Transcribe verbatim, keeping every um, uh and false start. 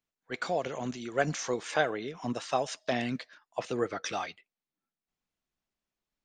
Recorded on the Renfrew Ferry on the south bank of the River Clyde.